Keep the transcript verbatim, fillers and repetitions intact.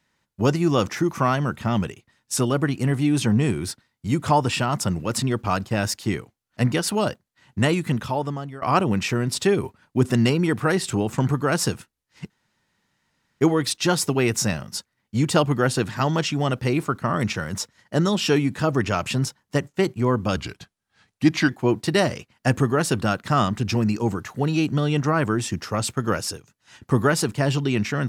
Whether you love true crime or comedy, celebrity interviews or news, you call the shots on what's in your podcast queue. And guess what? Now you can call them on your auto insurance too with the Name Your Price tool from Progressive. It works just the way it sounds. You tell Progressive how much you want to pay for car insurance, and they'll show you coverage options that fit your budget. Get your quote today at Progressive dot com to join the over twenty-eight million drivers who trust Progressive. Progressive Casualty Insurance